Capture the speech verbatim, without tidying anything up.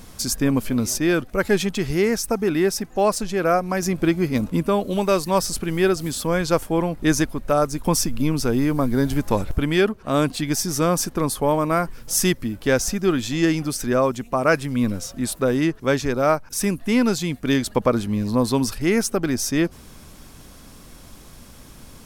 sistema financeiro para que a gente restabeleça e possa gerar mais emprego e renda. Então, uma das nossas primeiras missões já foram executadas e conseguimos aí uma grande vitória. Primeiro, a antiga Cisan se transforma na C I P, que é a Siderurgia Industrial de Pará de Minas. Isso daí vai gerar centenas de empregos para Pará de Minas. Nós vamos restabelecer